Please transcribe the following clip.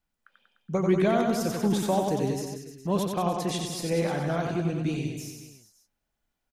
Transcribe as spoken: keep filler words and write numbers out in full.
But regardless of whose fault it is, most politicians today are not human beings.